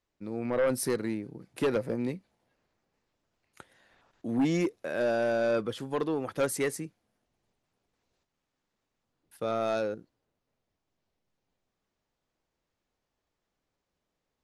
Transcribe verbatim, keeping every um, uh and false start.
ومروان سري وكده فاهمني. و آه بشوف برضو محتوى سياسي. ف